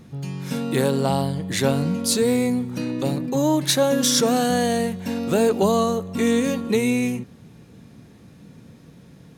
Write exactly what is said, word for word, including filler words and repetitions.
夜阑人静，万物沉睡，唯我与你。